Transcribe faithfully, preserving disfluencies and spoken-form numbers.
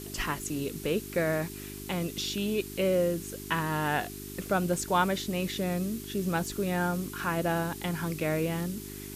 Tassie Baker, and she is uh, from the Squamish Nation. She's Musqueam, Haida, and Hungarian,